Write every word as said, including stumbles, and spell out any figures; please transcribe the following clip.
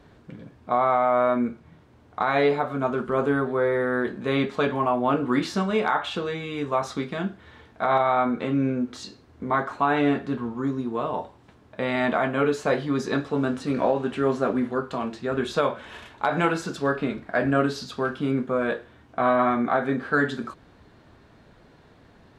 Um, I have another brother where they played one-on-one recently, actually last weekend, um, and my client did really well. And I noticed that he was implementing all the drills that we've worked on together. So I've noticed it's working. I've noticed it's working, but um, I've encouraged the